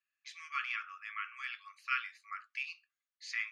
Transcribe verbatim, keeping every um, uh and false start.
variado de Manuel González Martí se